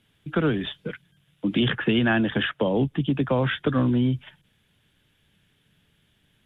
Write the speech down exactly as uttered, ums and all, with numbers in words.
grösser. Und ich sehe eigentlich eine Spaltung in der Gastronomie.